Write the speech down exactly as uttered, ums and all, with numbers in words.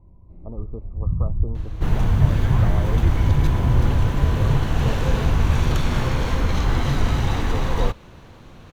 and it was just refreshing to see that kind of style.